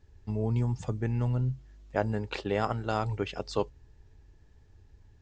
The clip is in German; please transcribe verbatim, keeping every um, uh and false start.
Ammoniumverbindungen werden in Kläranlagen durch Adsorption